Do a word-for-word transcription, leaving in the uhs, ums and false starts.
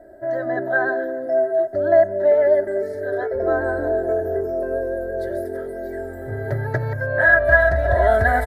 De mes bras, toutes les peines ne seraient pas. Just for you.